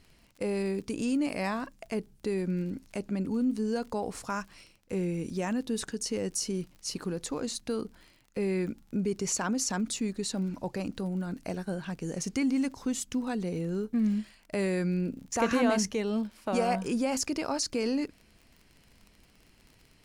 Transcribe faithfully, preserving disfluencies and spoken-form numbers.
Øh, det ene er, at, øh, at man uden videre går fra øh, hjernedødskriteriet til cirkulatorisk død, øh, med det samme samtykke, som organdonoren allerede har givet. Altså det lille kryds, du har lavet. Mm. Øh, skal det man, også gælde? For... Ja, ja, skal det også gælde?